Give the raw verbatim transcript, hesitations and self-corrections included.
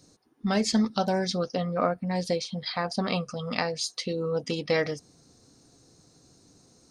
Might some others within your organization have some inkling as to the their desires?